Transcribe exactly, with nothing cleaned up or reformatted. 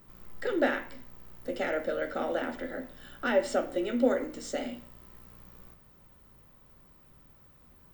"Come back," the caterpillar called after her. "I have something important to say."